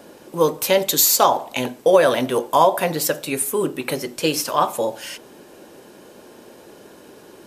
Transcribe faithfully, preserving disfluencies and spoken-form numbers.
will tend to salt and oil and do all kinds of stuff to your food because it tastes awful.